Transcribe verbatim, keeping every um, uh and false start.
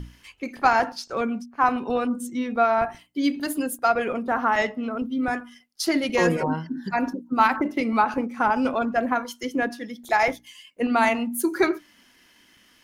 gequatscht und haben uns über die Business Bubble unterhalten und wie man chilliges oh ja. und interessantes Marketing machen kann. Und dann habe ich dich natürlich gleich in meinen zukünftigen